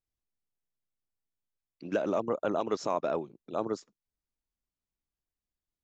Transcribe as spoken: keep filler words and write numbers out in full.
لا، الامر الامر صعب قوي، الامر